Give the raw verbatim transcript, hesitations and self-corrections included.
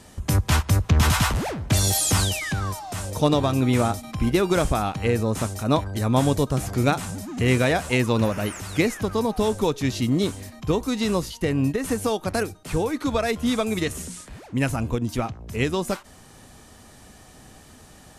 この番組はビデオグラファー映像作家の山本佑が映画や映像の話題、ゲストとのトークを中心に独自の視点で世相を語る教育バラエティ番組です。皆さんこんにちは。映像作